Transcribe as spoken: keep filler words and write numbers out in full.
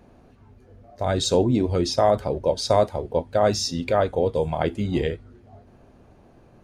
大嫂要去沙頭角沙頭角街市街嗰度買啲嘢